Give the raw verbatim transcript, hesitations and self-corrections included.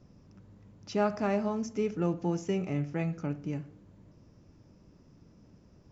Chia Kiah Hong Steve Lau Poo Seng and Frank Cloutier